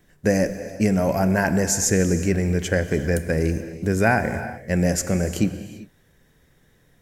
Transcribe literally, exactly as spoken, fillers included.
that, you know, are not necessarily getting the traffic that they desire. And that's going to keep